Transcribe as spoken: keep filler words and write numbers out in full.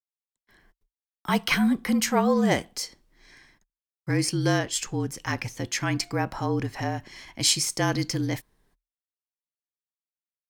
I can't control it. Rose lurched towards Agatha, trying to grab hold of her as she started to lift.